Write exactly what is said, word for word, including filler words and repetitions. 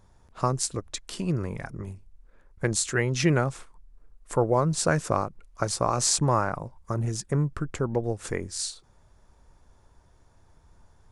Hans looked keenly at me, and strange enough, for once I thought I saw a smile on his imperturbable face.